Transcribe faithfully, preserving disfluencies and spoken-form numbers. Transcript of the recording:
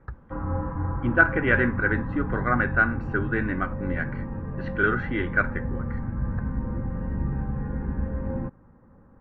Indarkeriaren prebentzio programetan zeuden emakumeak, esklerosi elkartekoak.